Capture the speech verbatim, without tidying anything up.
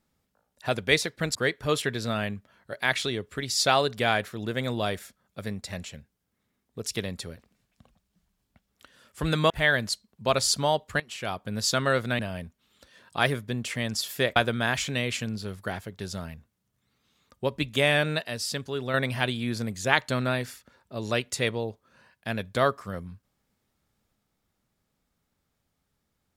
How the Basic Principles of Great Poster Design are actually a pretty solid guide for living a life of intention. Let's get into it. From the moment parents bought a small print shop in the summer of ninety-nine, I have been transfixed by the machinations of graphic design. What began as simply learning how to use an X-Acto knife, a light table, and a darkroom